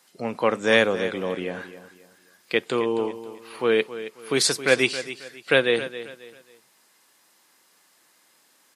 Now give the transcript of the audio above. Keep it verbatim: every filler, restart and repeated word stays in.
un cordero de gloria, que tú fue, fuiste predi, predi,